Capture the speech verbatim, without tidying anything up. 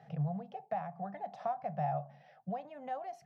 And when we get back, we're going to talk about when you notice